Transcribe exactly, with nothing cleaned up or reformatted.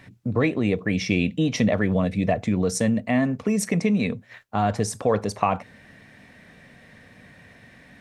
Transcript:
Greatly appreciate each and every one of you that do listen, and please continue uh, to support this podcast.